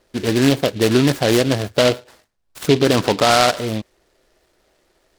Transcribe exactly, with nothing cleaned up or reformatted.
de lunes a, de lunes a viernes estás súper enfocada en